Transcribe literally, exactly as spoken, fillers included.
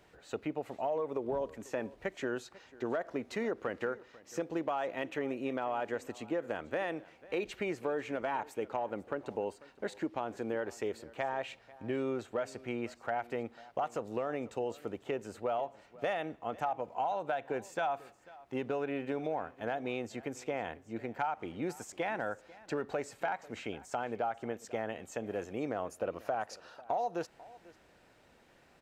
So people from all over the world can send pictures directly to your printer simply by entering the email address that you give them. Then H P's version of apps, they call them printables. There's coupons in there to save some cash, news, recipes, crafting, lots of learning tools for the kids as well. Then on top of all of that good stuff, the ability to do more. And that means you can scan, you can copy, use the scanner to replace a fax machine, sign the document, scan it, and send it as an email instead of a fax. All of this